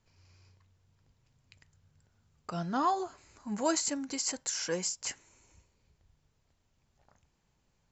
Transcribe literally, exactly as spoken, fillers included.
канал восемьдесят шесть